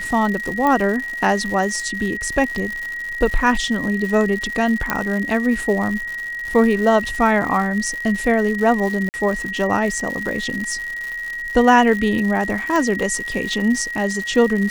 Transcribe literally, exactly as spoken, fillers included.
fond of the water, as was to be expected, but passionately devoted to gunpowder in every form, for he loved firearms and fairly revelled in the Fourth of July celebrations, the latter being rather hazardous occasions, as the children